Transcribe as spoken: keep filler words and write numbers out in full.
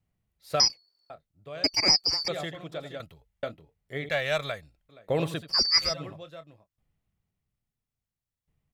Sir, ଦୟାକରି ସିଟ୍‌କୁ ଚାଲି ଯାଆନ୍ତୁ। ଏଇଟା ଏୟାରଲାଇନ୍, କୌଣସି ବଜାର ନୁହଁ।